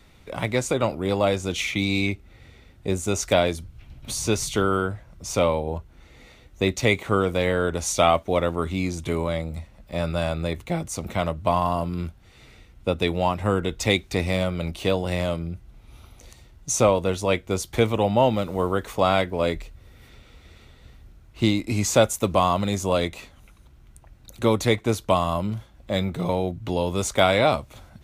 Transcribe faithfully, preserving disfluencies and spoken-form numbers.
I guess they don't realize that she is this guy's sister, so they take her there to stop whatever he's doing, and then they've got some kind of bomb that they want her to take to him and kill him. So there's like this pivotal moment where Rick Flag, like, he he sets the bomb and he's like, go take this bomb and go blow this guy up.